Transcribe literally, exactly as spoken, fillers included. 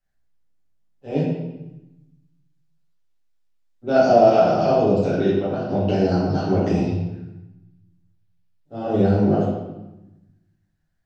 ايه. لا، آه، اخضر تقريبا، احمر لا يا عم، احمر ايه؟ اه يا عم، اخضر.